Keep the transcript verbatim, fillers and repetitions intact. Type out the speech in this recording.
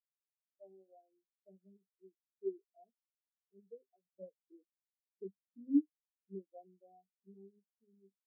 one seven eight K F, and date of birth is fifteen November nineteen